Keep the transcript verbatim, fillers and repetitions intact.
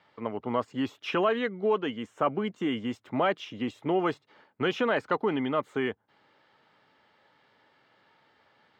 Вот у нас есть человек года, есть событие, есть матч, есть новость. Начиная с какой номинации?